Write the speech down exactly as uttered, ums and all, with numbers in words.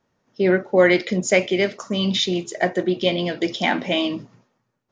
He recorded consecutive clean sheets at the beginning of the campaign.